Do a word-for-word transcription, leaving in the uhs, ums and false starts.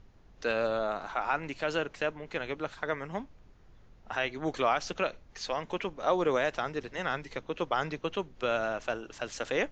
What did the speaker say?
آه، عندي كذا كتاب ممكن اجيب لك حاجه منهم هيجيبوك لو عايز تقرا سواء كتب او روايات. عندي الاثنين، عندي ككتب عندي كتب آه، فل- فلسفيه